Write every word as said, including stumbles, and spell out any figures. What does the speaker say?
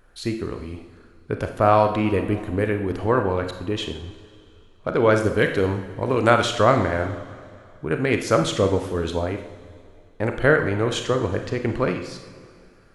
secretly, that the foul deed had been committed with horrible expedition. Otherwise the victim, although not a strong man, would have made some struggle for his life, and apparently no struggle had taken place.